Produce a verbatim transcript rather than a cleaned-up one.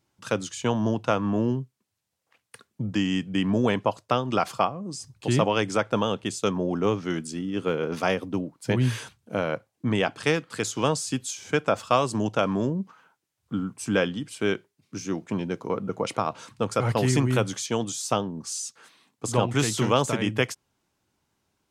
traduction mot à mot des, des mots importants de la phrase pour okay. savoir exactement, OK, ce mot-là veut dire euh, verre d'eau. Oui. Euh, mais après, très souvent, si tu fais ta phrase mot à mot, tu la lis, puis tu fais « j'ai aucune idée de quoi, de quoi je parle ». Donc, ça te okay, prend aussi oui. une traduction du sens. Parce Donc, qu'en plus, souvent, c'est des textes